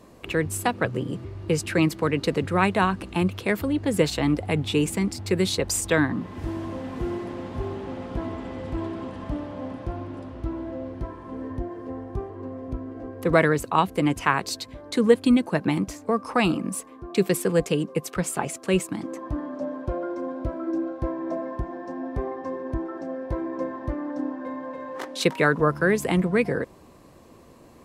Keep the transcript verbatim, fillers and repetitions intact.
Captured separately, is transported to the dry dock and carefully positioned adjacent to the ship's stern. The rudder is often attached to lifting equipment or cranes to facilitate its precise placement. Shipyard workers and riggers